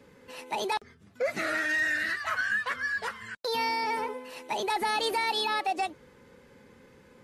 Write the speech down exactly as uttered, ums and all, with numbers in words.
Paida Paida zari zari raat jag